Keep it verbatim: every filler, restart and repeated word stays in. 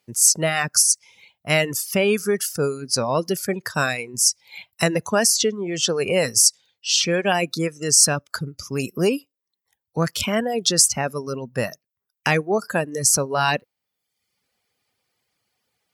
and snacks and favorite foods, all different kinds. And the question usually is, should I give this up completely, or can I just have a little bit? I work on this a lot.